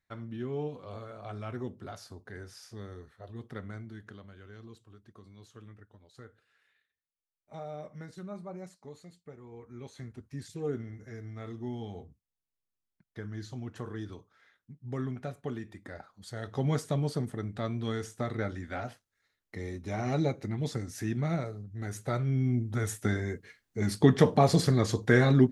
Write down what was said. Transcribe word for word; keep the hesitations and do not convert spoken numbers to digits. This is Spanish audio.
Cambio a, a largo plazo, que es eh, algo tremendo y que la mayoría de los políticos no suelen reconocer. Ah, mencionas varias cosas, pero lo sintetizo en, en algo que me hizo mucho ruido. Voluntad política, o sea, cómo estamos enfrentando esta realidad que ya la tenemos encima. Me están, este, escucho pasos en la azotea,